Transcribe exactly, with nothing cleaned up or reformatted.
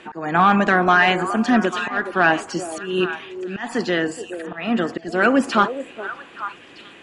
going on with our lives. And sometimes it's hard for us to see the messages from our angels because they're always talking